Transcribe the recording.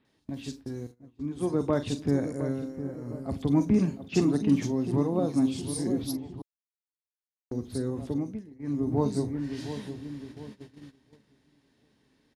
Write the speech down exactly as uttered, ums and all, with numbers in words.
Значить, внизу ви бачите автомобіль. Чим закінчувалась боротьба? Значить, цей автомобіль він вивозив